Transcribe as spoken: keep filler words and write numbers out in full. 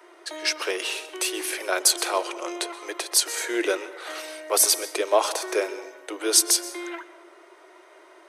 Gespräch tief hineinzutauchen und mitzufühlen, was es mit dir macht, denn du wirst